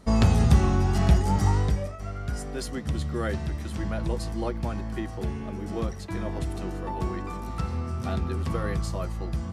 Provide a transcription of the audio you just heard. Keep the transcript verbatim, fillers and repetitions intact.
This week was great because we met lots of like-minded people and we worked in a hospital for a whole week, and it was very insightful.